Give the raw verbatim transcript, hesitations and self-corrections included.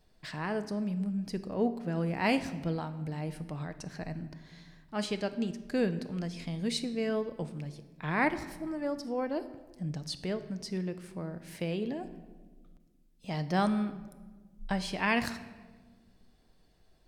gaat het om, je moet natuurlijk ook wel je eigen belang blijven behartigen. En als je dat niet kunt, omdat je geen ruzie wilt of omdat je aardig gevonden wilt worden, en dat speelt natuurlijk voor velen, ja, dan als je aardig